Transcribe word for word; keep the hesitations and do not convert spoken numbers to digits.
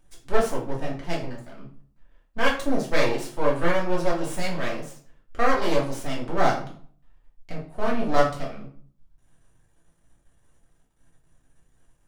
bristled with antagonism. Not to his race, for Vernon was of the same race, partly of the same blood, and Corney loved him.